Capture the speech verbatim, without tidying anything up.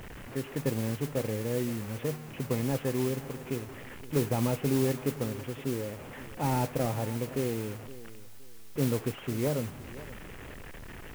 pues, que terminan su carrera y no sé, se ponen a hacer Uber porque les da más el Uber que ponerse a, a trabajar en lo que en lo que estudiaron.